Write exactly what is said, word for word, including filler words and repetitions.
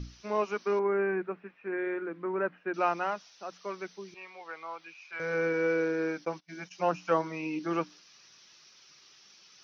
może były dosyć, był lepszy dla nas, aczkolwiek później mówię, no gdzieś tą fizycznością i dużo